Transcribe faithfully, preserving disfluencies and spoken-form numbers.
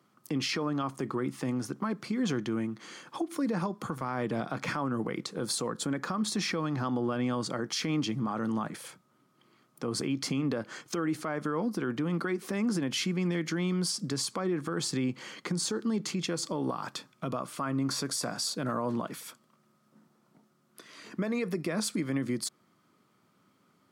in showing off the great things that my peers are doing, hopefully to help provide a, a counterweight of sorts when it comes to showing how millennials are changing modern life. Those eighteen to thirty-five-year-olds that are doing great things and achieving their dreams despite adversity can certainly teach us a lot about finding success in our own life. Many of the guests we've interviewed